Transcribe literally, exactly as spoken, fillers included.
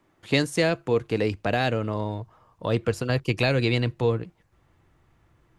urgencia porque le dispararon o, o hay personas que, claro, que vienen por...